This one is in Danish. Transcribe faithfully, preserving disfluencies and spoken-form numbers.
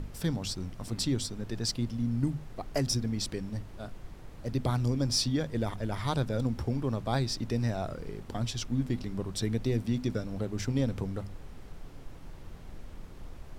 fem år siden og for ti år siden, at det, der skete lige nu, var altid det mest spændende. Ja. Er det bare noget, man siger, eller, eller har der været nogle punkter undervejs i den her øh, branches udvikling, hvor du tænker, det har virkelig været nogle revolutionerende punkter?